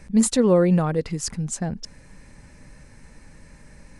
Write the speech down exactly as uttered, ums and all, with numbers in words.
Mister Lorry nodded his consent.